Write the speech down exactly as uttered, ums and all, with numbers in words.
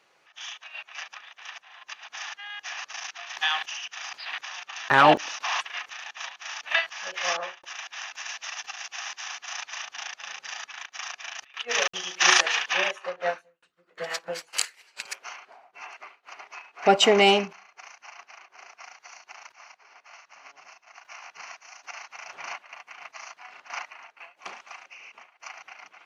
Out. What's your name?